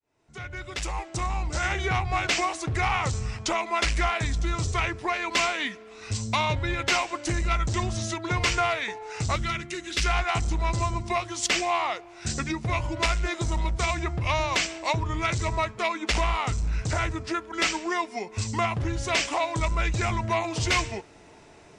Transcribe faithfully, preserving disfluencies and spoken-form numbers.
That nigga Tom Tom, hell yeah, I might bust a guy. Talk about the guy, he still stay prayer made. Uh, me and Double T gotta do some lemonade. I gotta give a shout out to my motherfucking squad. If you fuck with my niggas, I'ma throw you, uh, over the lake, I might throw you pod. Have you dripping in the river. Mouthpiece so cold, I make yellow bone silver.